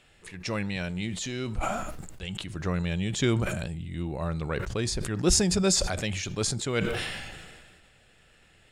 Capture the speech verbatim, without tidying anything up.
If you're joining me on YouTube, uh, thank you for joining me on YouTube. Uh, you are in the right place. If you're listening to this, I think you should listen to it.